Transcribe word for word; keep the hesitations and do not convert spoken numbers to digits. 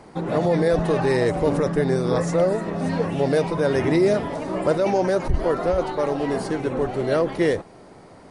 É um momento de confraternização, um momento de alegria, mas é um momento importante para o município de Porto União que